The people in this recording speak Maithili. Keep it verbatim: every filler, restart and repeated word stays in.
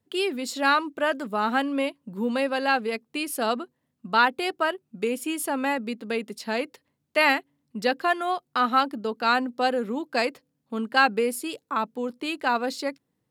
की विश्रामप्रद वाहनमे घुमयवला व्यक्तिसभ बाटे पर बेसी समय बितबैत छथि तेँ जखन ओ अहाँक दोकान पर रुकथि हुनका बेसी आपूर्तिक आवश्यकता